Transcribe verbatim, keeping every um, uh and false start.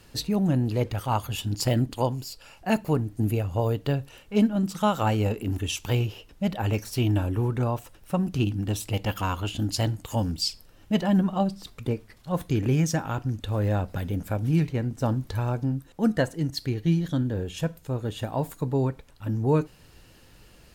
des jungen literarischen Zentrums erkunden wir heute in unserer Reihe im Gespräch mit Alexina Ludow vom Team des Literarischen Zentrums. Mit einem Ausblick auf die Leseabenteuer bei den Familiensonntagen und das inspirierende schöpferische Aufgebot an Mur